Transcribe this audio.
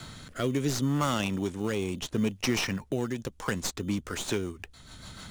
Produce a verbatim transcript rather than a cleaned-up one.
Out of his mind with rage, the magician ordered the prince to be pursued.